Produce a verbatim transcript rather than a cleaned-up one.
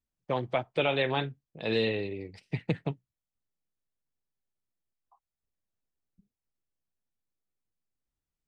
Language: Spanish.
Con pastor alemán. Eh,